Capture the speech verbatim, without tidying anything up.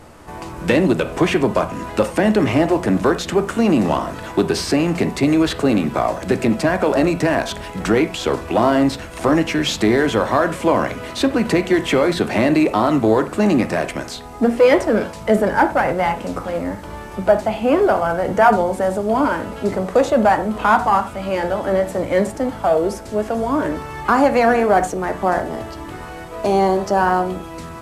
Then with the push of a button, the Phantom handle converts to a cleaning wand with the same continuous cleaning power that can tackle any task, drapes or blinds, furniture, stairs, or hard flooring. Simply take your choice of handy onboard cleaning attachments. The Phantom is an upright vacuum cleaner, but the handle of it doubles as a wand. You can push a button, pop off the handle, and it's an instant hose with a wand. I have area rugs in my apartment, and um,